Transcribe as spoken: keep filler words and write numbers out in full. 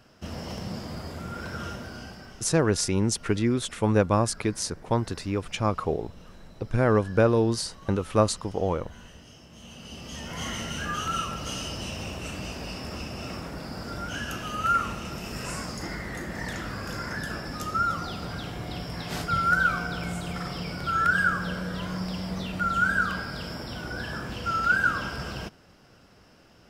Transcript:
Saracens produced from their baskets a quantity of charcoal, a pair of bellows and a flask of oil.